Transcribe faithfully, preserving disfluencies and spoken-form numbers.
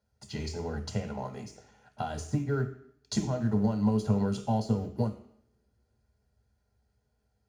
Jason, we're in tandem on these. Uh, Seager, two hundred to one most homers, also one.